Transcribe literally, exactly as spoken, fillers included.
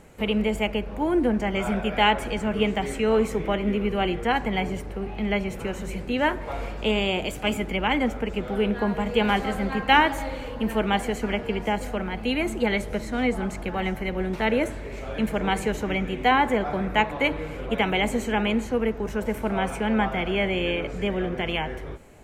Oferim des d'aquest punt doncs, a les entitats és orientació i suport individualitzat en la gestió, en la gestió associativa, eh, espais de treball doncs, perquè puguin compartir amb altres entitats, informació sobre activitats formatives i a les persones doncs, que volen fer de voluntàries, informació sobre entitats, el contacte i també l'assessorament sobre cursos de formació en matèria de, de voluntariat.